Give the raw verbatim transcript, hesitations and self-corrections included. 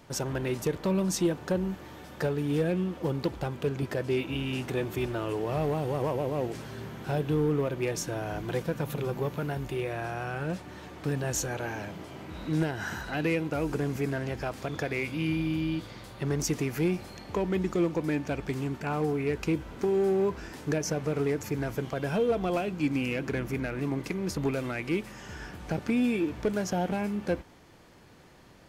Sang manajer tolong siapkan kalian untuk tampil di K D I Grand Final. Wow, wow, wow, wow, wow. Aduh, luar biasa. Mereka cover lagu apa nanti ya? Penasaran. Nah, ada yang tahu Grand Finalnya kapan K D I M N C T V? Komen di kolom komentar, pengen tahu ya, kepo. Nggak sabar lihat Finaven, padahal lama lagi nih ya Grand Finalnya, mungkin sebulan lagi. Tapi penasaran tetap.